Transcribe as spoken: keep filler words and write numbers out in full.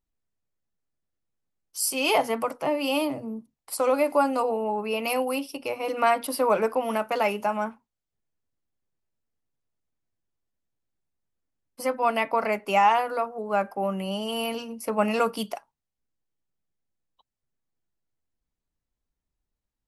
Sí, ella se porta bien. Solo que cuando viene Whisky, que es el macho, se vuelve como una peladita más. Se pone a corretearlo, a jugar con él, se pone loquita.